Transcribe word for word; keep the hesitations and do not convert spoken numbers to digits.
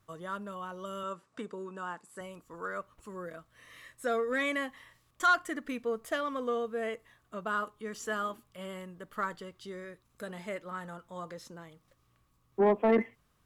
Y'all know I love people who know how to sing for real, for real. So Raina, talk to the people. Tell them a little bit about yourself and the project you're going to headline on August ninth. Well, first,